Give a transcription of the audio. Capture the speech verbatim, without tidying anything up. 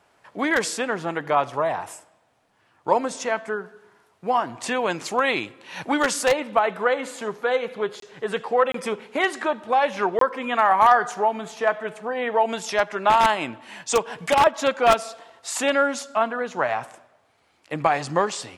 We are sinners under God's wrath. Romans chapter one, two, and three. We were saved by grace through faith, which is according to His good pleasure working in our hearts. Romans chapter three, Romans chapter nine. So God took us sinners under His wrath, and by His mercy,